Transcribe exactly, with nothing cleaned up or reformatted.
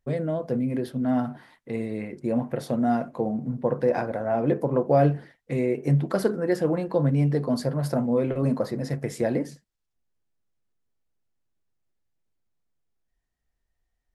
bueno, también eres una, eh, digamos, persona con un porte agradable, por lo cual, eh, ¿en tu caso tendrías algún inconveniente con ser nuestra modelo en ocasiones especiales?